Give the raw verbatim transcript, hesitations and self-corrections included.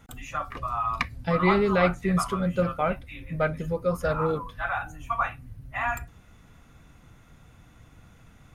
I really like the instrumental part, but the vocals are rude.